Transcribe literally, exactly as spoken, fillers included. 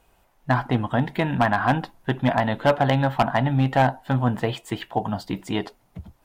Nach dem Röntgen meiner Hand wird mir eine Körperlänge von einem Meter fünfundsechzig prognostiziert.